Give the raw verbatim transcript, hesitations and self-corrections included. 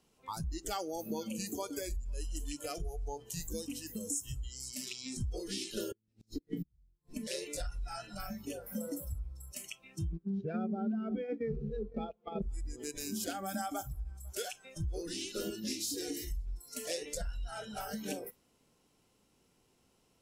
àní káwọn ọmọ kíkọ́ tẹ̀yìn lẹ́yìn ní káwọn ọmọ kíkọ́ jìnnà sí ní orí náà. Ẹja lálá yẹ̀wò. Ṣàbàdàbèdè bàbá bèdèbèdè ṣàbàdàbà. Orí ló ní ṣe ẹja lálá yẹ̀wò.